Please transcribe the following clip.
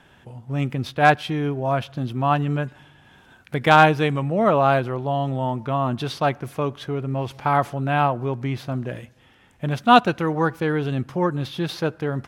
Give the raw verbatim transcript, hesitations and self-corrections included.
Lincoln statue, Washington's monument. The guys they memorialize are long, long gone, just like the folks who are the most powerful now will be someday. And it's not that their work there isn't important, it's just that their